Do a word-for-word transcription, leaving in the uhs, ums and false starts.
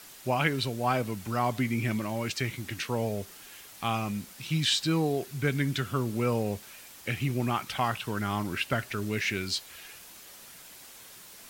while he was alive of browbeating him and always taking control, um, he's still bending to her will, and he will not talk to her now and respect her wishes.